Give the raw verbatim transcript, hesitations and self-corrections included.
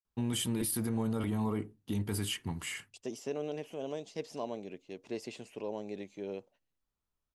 Onun dışında istediğim oyunlar genel olarak Game Pass'e çıkmamış. İşte istediğin oyunların hepsini oynaman için hepsini alman gerekiyor. PlayStation Store alman gerekiyor.